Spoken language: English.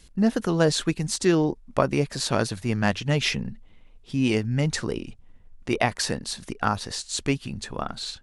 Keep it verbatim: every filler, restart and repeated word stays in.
Nevertheless, we can still, by the exercise of the imagination, hear mentally the accents of the artist speaking to us.